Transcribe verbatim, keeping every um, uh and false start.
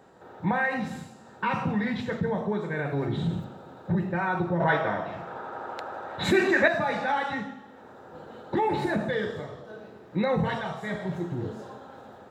Mas a política tem uma coisa, vereadores: cuidado com a vaidade. Se tiver vaidade, com certeza não vai dar certo no futuro.